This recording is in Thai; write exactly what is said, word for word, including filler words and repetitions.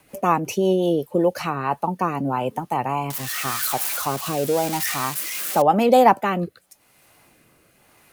ตามที่คุณลูกค้าต้องการไว้ตั้งแต่แรกอะค่ะขอขออภัยด้วยนะคะแต่ว่าไม่ได้รับการ